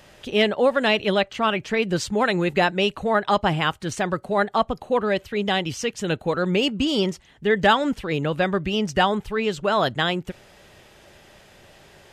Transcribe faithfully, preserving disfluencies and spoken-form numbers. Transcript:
In overnight electronic trade this morning, we've got May corn up a half, December corn up a quarter at three ninety-six and a quarter. May beans, they're down three. November beans down three as well at nine thirty.